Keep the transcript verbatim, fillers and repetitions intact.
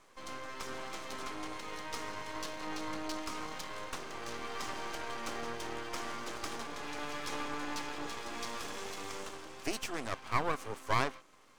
Featuring a powerful five